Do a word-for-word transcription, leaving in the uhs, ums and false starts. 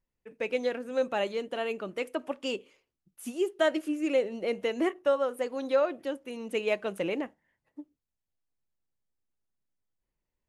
Pequeño resumen para yo entrar en contexto, porque sí está difícil en- entender todo. Según yo, Justin seguía con Selena.